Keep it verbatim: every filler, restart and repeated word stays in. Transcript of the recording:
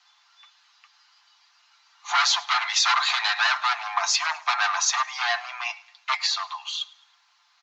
Fue supervisor general de animación para la serie anime Exodus.